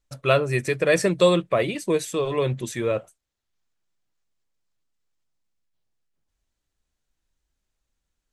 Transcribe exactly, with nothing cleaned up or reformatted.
plazas y etcétera, ¿es en todo el país o es solo en tu ciudad?